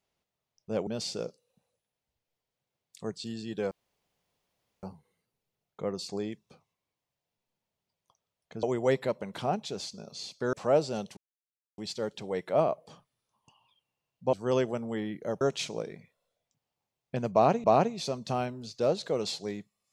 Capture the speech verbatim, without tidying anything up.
that we miss it. Or it's easy to go to sleep. Because we wake up in consciousness, spirit present, we start to wake up. But really when we are spiritually, and the body, body sometimes does go to sleep